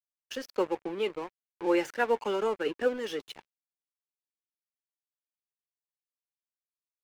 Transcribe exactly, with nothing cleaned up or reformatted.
Wszystko wokół niego było jaskrawo kolorowe i pełne życia.